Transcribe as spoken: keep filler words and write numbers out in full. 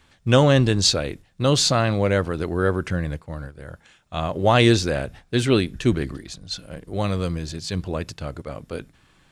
No end in sight, no sign whatever that we're ever turning the corner there. Uh, why is that? There's really two big reasons. Uh, one of them is it's impolite to talk about, but